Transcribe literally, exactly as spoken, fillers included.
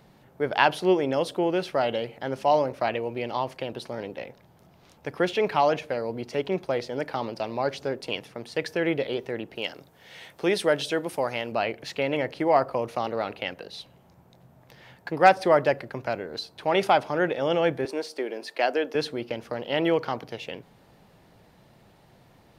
We have absolutely no school this Friday, and the following Friday will be an off-campus learning day. The Christian College Fair will be taking place in the Commons on March thirteenth from six thirty to eight thirty p m Please register beforehand by scanning a Q R code found around campus. Congrats to our DECA competitors. twenty-five hundred Illinois business students gathered this weekend for an annual competition.